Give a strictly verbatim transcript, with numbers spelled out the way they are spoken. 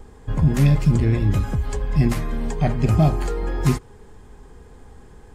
conveyor kindling, and at the back